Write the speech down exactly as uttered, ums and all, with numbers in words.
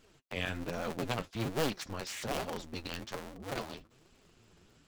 And uh, within a few weeks, my cells began to really